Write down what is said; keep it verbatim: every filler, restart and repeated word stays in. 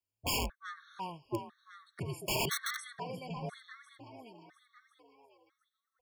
É, é. Cristal, ele é ruim.